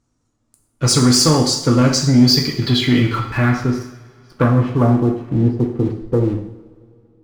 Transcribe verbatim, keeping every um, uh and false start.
As a result, the Latin music industry encompasses Spanish-language music from Spain.